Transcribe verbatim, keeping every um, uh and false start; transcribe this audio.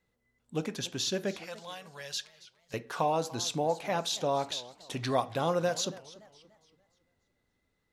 Look at the specific headline risk that caused the small cap stocks to drop down to that support.